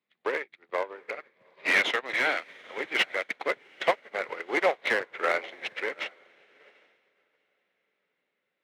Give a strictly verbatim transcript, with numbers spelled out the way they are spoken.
bridge. We've already done it. Yes, sir, we have. We just got to quit talking that way. We don't characterize these trips.